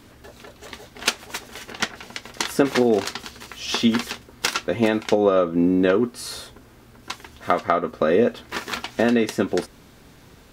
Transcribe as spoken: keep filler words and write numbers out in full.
simple sheet, a handful of notes, how, how to play it, and a simple